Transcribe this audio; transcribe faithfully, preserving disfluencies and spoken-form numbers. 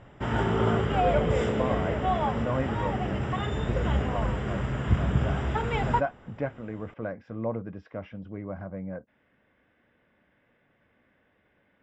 That definitely reflects a lot of the discussions we were having at